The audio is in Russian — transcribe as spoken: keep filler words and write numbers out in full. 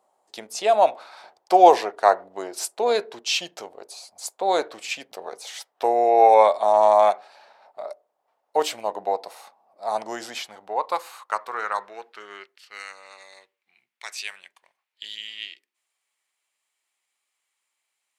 таким темам тоже как бы стоит учитывать, стоит учитывать, что э, очень много ботов, англоязычных ботов, которые работают э, по темнику. И